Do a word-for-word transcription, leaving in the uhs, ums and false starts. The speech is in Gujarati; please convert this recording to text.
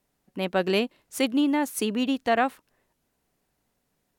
ને પગલે સિડનીના સીબીડી તરફ